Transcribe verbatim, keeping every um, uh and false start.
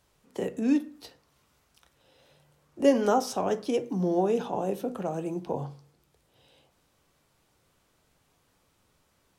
det ut. Denne sak må jeg ha en forklaring på.